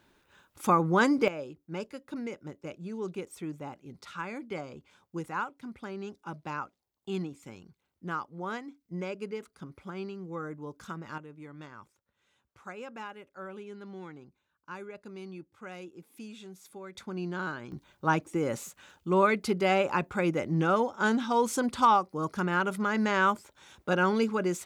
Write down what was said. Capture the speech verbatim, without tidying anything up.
For one day, make a commitment that you will get through that entire day without complaining about anything. Not one negative, complaining word will come out of your mouth. Pray about it early in the morning. I recommend you pray Ephesians four twenty-nine like this. Lord, today I pray that no unwholesome talk will come out of my mouth, but only what is